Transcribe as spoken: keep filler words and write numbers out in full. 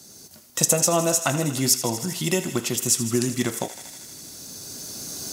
To stencil on this, I'm going to use Overheated, which is this really beautiful